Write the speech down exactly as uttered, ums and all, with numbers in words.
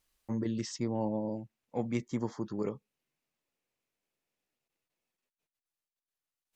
un bellissimo obiettivo futuro.